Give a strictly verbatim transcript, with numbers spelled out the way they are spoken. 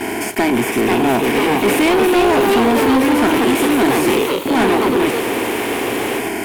したいんですけれども、 エスエム のそのその良さが気になるし、まああの